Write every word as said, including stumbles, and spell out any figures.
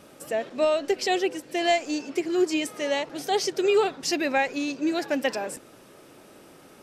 Bo tych książek jest tyle i, i tych ludzi jest tyle, bo strasznie tu miło przebywa i miło spędza czas.